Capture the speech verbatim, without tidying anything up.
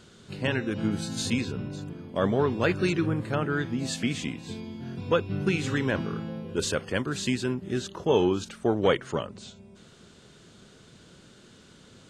Canada goose seasons are more likely to encounter these species. But please remember, the September season is closed for white fronts.